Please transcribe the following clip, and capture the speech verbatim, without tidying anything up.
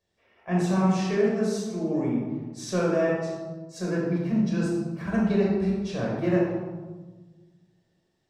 And so I'll share this story so that, so that we can just kind of get a picture, get a,